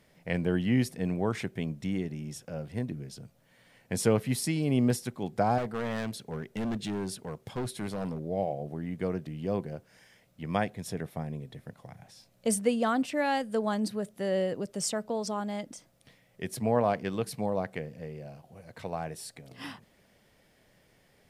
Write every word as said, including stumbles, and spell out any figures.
and they're used in worshiping deities of Hinduism. And so if you see any mystical diagrams or images or posters on the wall where you go to do yoga, you might consider finding a different class. Is the yantra the ones with the with the circles on it? It's more like, it looks more like a, a, a kaleidoscope.